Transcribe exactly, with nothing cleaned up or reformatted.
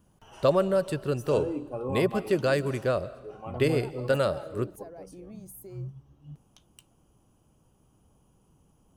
తమన్నా చిత్రంతో నేపథ్య గాయకుడిగా డే తన వృత్తి